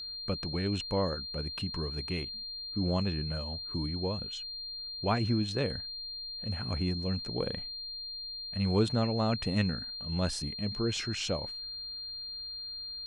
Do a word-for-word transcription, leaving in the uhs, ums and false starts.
but the way was barred by the keeper of the gate, who wanted to know who he was, why he was there, and how he had learnt the way. And he was not allowed to enter unless the Empress herself